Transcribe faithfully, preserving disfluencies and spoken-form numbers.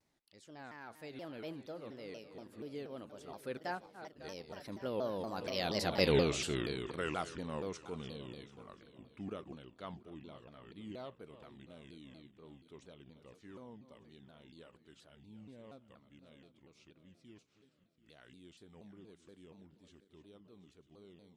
Es una feria, un evento donde confluye, bueno, pues la oferta de, por ejemplo, materiales aperos eh, relacionados con, el, con la agricultura, con el campo y la ganadería, pero también hay productos de alimentación, también hay artesanía, también hay otros servicios. De ahí ese nombre de feria multisectorial donde se pueden